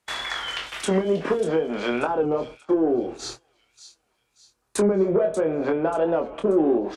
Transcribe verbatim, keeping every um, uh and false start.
Too many prisons and not enough schools. Too many weapons and not enough tools.